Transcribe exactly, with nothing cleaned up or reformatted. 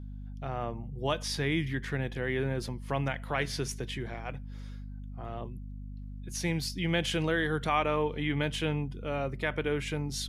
Um, what saved your Trinitarianism from that crisis that you had? Um, it seems you mentioned Larry Hurtado, you mentioned uh, the Cappadocians.